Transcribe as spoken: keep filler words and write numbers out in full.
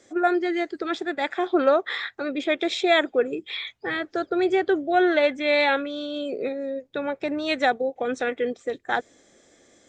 ভাবলাম যে যেহেতু তোমার সাথে দেখা হলো আমি বিষয়টা শেয়ার করি। আহ, তো তুমি যেহেতু বললে যে আমি উম, তোমাকে নিয়ে যাব কনসালটেন্টস এর কাজ,